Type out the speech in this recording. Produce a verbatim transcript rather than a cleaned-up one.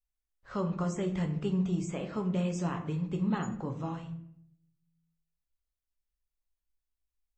Không có dây thần kinh thì sẽ không đe dọa đến tính mạng của voi.